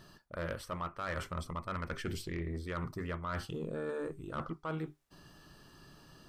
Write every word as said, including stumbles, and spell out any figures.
ε, σταματάει, ας πούμε, να σταματάνε μεταξύ τους τη, τη διαμάχη, ε, η Apple πάλι